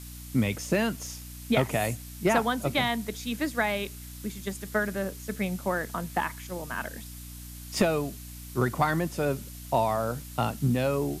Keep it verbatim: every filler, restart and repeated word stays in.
Makes sense. Yes. Okay. Yeah. So once okay. again, the chief is right. We should just defer to the Supreme Court on factual matters. So requirements of are uh, no